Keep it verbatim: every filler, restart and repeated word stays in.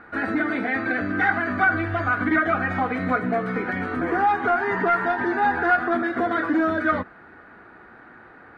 Nació mi gente, es el pueblito más criollo de todito el continente. De todito el continente es el pueblito más criollo.